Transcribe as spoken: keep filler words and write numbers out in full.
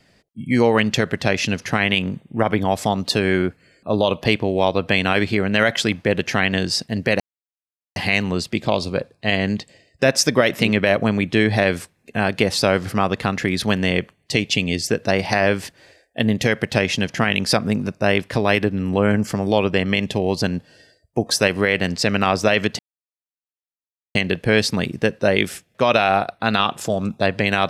your interpretation of training rubbing off onto a lot of people while they've been over here, and they're actually better trainers and better handlers because of it. And that's the great thing about when we do have uh, guests over from other countries when they're teaching, is that they have an interpretation of training, something that they've collated and learned from a lot of their mentors and books they've read and seminars they've attended personally, that they've got a, an art form that they've been able